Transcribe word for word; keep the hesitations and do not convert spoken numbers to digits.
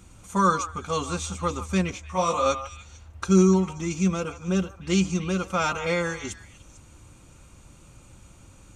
first because this is where the finished product, cooled, dehumid dehumidified air is